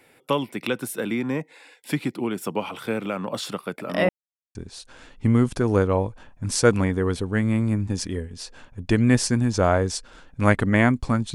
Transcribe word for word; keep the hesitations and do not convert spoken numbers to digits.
طلتك لا تسأليني فيك تقولي صباح الخير لأنه أشرقت لأنه. He moved a little, and suddenly there was a ringing in his ears, a dimness in his eyes, and like a man plunged